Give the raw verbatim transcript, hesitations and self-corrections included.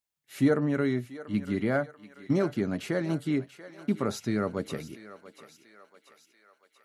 Фермеры, егеря, мелкие начальники и простые работяги.